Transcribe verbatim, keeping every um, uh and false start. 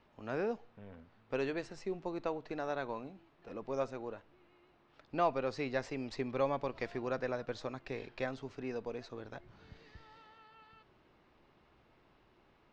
Una de dos. Mm. Pero yo hubiese sido un poquito Agustina de Aragón, ¿eh? Te lo puedo asegurar. No, pero sí, ya sin, sin broma, porque figúrate la de personas que, que han sufrido por eso, ¿verdad?